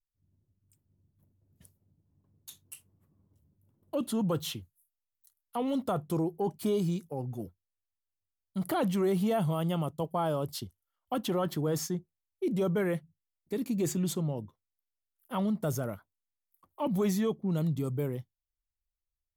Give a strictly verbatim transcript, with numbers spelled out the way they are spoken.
Otu ụbọchị, anwụnta tụrụ oke ehi ọgụ. Nke a juru ehi ahụ anya ma tọkwa ya ọchị. Ọ chịrị ọchị wee sị, "Ị dị obere, kedu ka ị ga-esi lụso m ọgụ?" Anwụnta zara, "Ọ bụ eziokwu na m dị obere.